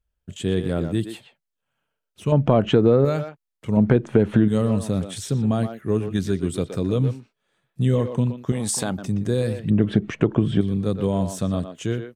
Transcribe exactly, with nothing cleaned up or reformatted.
Parçaya geldik. Son parçada da trompet ve flügelhorn sanatçısı Mike Rodriguez'e göz atalım. New York'un Queens semtinde bin dokuz yüz yetmiş dokuz yılında doğan sanatçı,